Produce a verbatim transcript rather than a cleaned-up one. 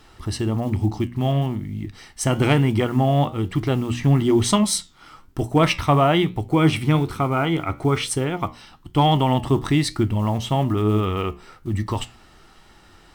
précédemment de recrutement, ça draine également euh, toute la notion liée au sens. Pourquoi je travaille, pourquoi je viens au travail, à quoi je sers, tant dans l'entreprise que dans l'ensemble euh, du corps.